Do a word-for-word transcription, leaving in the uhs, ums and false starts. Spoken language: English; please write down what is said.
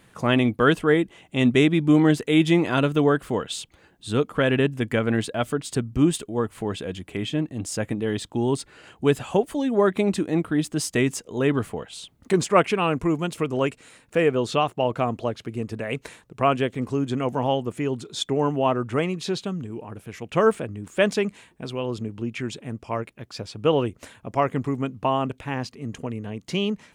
declining birth rate, and baby boomers aging out of the workforce. Zook credited the governor's efforts to boost workforce education in secondary schools with hopefully working to increase the state's labor force. Construction on improvements for the Lake Fayetteville softball complex begin today. The project includes an overhaul of the field's stormwater drainage system, new artificial turf, and new fencing, as well as new bleachers and park accessibility. A park improvement bond passed in twenty nineteen